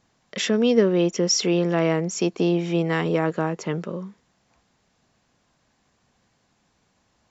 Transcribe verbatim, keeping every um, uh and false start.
Show Me The Way to Sri Layan Sithi Vinayagar Temple